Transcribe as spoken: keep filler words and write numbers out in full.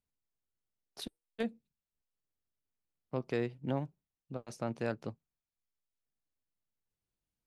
Sí. Ok, no, bastante alto.